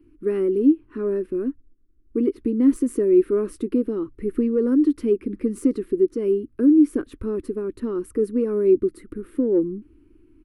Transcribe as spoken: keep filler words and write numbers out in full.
Rarely, however, will it be necessary for us to give up if we will undertake and consider for the day only such part of our task as we are able to perform.